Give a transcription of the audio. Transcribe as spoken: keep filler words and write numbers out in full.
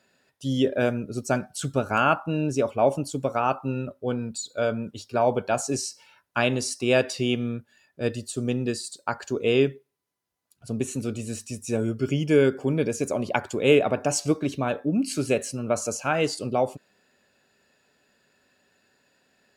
die ähm, sozusagen zu beraten, sie auch laufend zu beraten. Und ähm, ich glaube, das ist eines der Themen, äh, die zumindest aktuell so ein bisschen so dieses, dieser hybride Kunde, das ist jetzt auch nicht aktuell, aber das wirklich mal umzusetzen und was das heißt und laufen